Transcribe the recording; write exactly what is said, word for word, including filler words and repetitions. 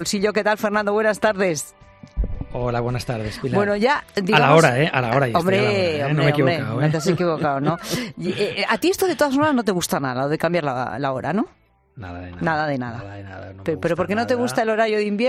Bolsillo, ¿qué tal, Fernando? Buenas tardes. Hola, buenas tardes, Pilar. Bueno, ya, digamos... A la hora, ¿eh? A la hora. Ya hombre, estoy a la hora, ¿eh? hombre, no me he equivocado, hombre, ¿eh? No te has equivocado, ¿no? A ti esto de todas formas no te gusta nada, lo de cambiar la, la hora, ¿no? Nada de nada. Nada de nada. nada, de nada no pero, pero ¿por qué no te gusta el horario de invierno?